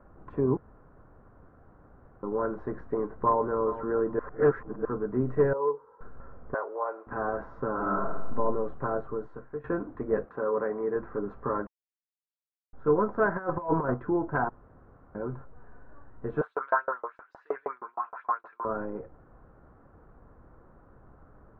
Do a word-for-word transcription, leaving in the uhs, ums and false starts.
two. The one sixteenth ball nose really different for the details. That one pass, uh, ball nose pass was sufficient to get uh, what I needed for this project. So once I have all my tool paths, it's just a matter of saving them off onto my